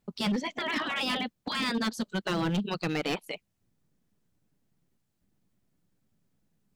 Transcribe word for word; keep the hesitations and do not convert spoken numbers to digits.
Ok, entonces tal vez ahora ya le puedan dar su protagonismo que merece.